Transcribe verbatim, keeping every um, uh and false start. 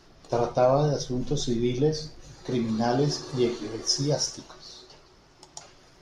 Trataba de asuntos civiles, criminales y eclesiásticos.